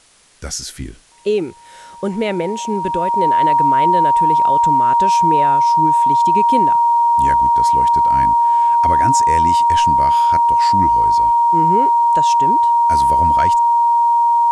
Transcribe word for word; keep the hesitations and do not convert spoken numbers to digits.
Das ist viel. Eben. Und mehr Menschen bedeuten in einer Gemeinde natürlich automatisch mehr schulpflichtige Kinder. Ja gut, das leuchtet ein. Aber ganz ehrlich, Eschenbach hat doch Schulhäuser. Mhm, das stimmt. Also warum reicht